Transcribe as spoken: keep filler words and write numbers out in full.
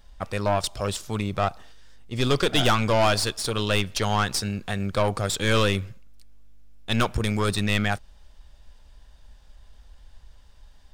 up their lives post-footy. But if you look at the young guys that sort of leave Giants and, and Gold Coast early, and not putting words in their mouth,